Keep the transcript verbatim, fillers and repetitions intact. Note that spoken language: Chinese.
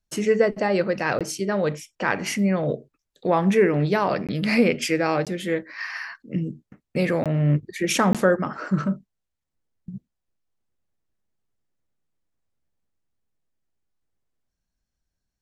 其实在家也会打游戏，但我只打的是那种王者荣耀，你应该也知道，就是嗯那种就是上分儿嘛。